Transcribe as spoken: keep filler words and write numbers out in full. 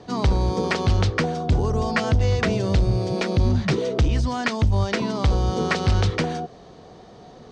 Oh, my baby, oh, this one no funny, oh.